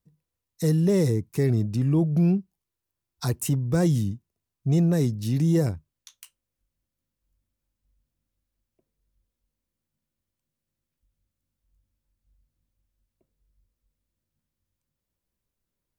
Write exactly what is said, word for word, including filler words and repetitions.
ẹlẹ́ẹ̀kẹrìndínlógún àti báyìí ní Nàìjíríà.